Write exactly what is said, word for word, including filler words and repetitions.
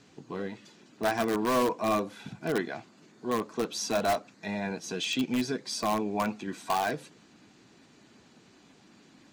blurry. But I have a row of, there we go, row of clips set up, and it says sheet music, song one through five.